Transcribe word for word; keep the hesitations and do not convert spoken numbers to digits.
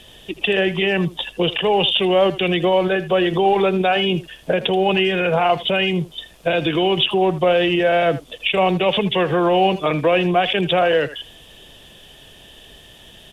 The game was close throughout. Donegal led by a goal and nine uh, to only eight at half time. Uh, the goal scored by uh, Sean Duffin for Tyrone and Brian McIntyre.